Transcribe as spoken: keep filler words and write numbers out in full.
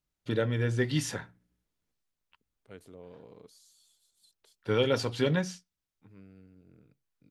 Pirámides de Giza. Pues los... ¿Te doy las opciones? mm,